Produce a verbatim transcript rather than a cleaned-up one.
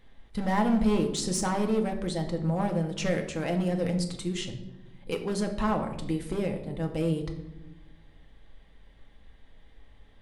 To Madame Page, society represented more than the church or any other institution. It was a power to be feared and obeyed.